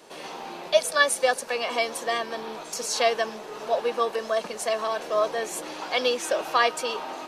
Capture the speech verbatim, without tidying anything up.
It's nice to be able to bring it home to them and to show them what we've all been working so hard for. There's only sort of five, te